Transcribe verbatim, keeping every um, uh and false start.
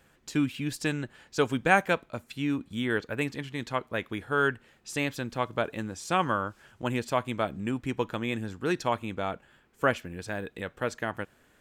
to Houston. So if we back up a few years, I think it's interesting to talk, like we heard Sampson talk about in the summer when he was talking about new people coming in. He was really talking about freshmen. He just had a press conference